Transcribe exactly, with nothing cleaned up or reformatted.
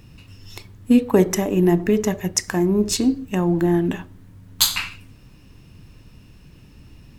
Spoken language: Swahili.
Ikweta inapita katika nchi ya Uganda.